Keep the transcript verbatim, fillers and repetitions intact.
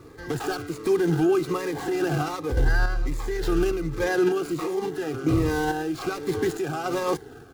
Was dachtest du denn, wo ich meine Zähne habe? Ich seh schon, in dem Battle muss ich umdenken. Ja, ich schlag dich bis die Haare aus.